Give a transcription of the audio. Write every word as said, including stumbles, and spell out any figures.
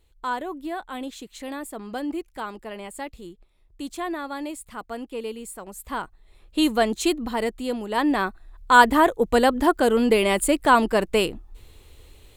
आरोग्य आणि शिक्षणासंबंधित काम करण्यासाठी तिच्या नावाने स्थापन केलेली संस्था ही वंचित भारतीय मुलांना आधार उपलब्ध करून देण्याचे काम करते.